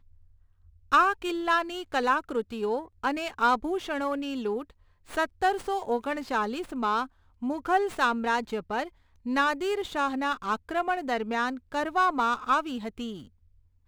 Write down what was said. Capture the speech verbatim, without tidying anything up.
આ કિલ્લાની કલાકૃતિઓ અને આભૂષણોની લૂંટ સત્તરસો ઓગણચાલીસમાં મુઘલ સામ્રાજ્ય પર નાદિર શાહના આક્રમણ દરમિયાન કરવામાં આવી હતી.